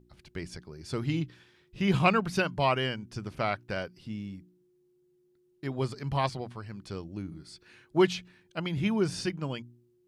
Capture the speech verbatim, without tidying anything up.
basically. So he he one hundred percent bought into the fact that he it was impossible for him to lose, which, I mean, he was signaling